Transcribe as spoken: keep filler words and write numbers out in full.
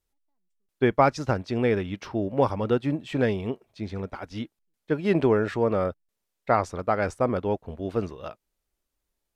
对巴基斯坦境内的一处穆罕默德军训练营进行了打击。这个印度人说呢，炸死了大概三百多恐怖分子。